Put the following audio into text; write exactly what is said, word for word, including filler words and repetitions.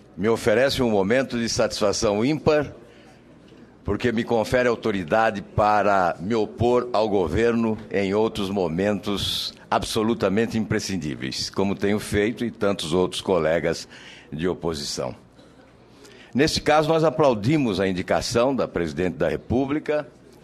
Me oferece um momento de satisfação ímpar, porque me confere autoridade para me opor ao governo em outros momentos absolutamente imprescindíveis, como tenho feito e tantos outros colegas de oposição. Neste caso, nós aplaudimos a indicação da Presidente da República